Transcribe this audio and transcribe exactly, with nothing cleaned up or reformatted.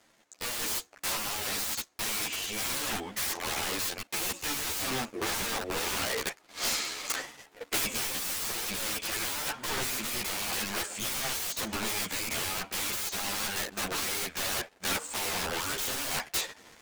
is caused a huge rise in atheism worldwide. Atheists say they cannot believe in God, refuse to believe in God based on the way that their followers act.